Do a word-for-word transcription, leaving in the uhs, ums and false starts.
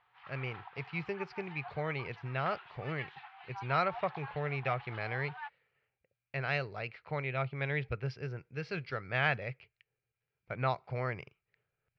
I mean, if you think it's going to be corny, it's not corny. It's not a fucking corny documentary. And I like corny documentaries, but this isn't. This is dramatic, but not corny.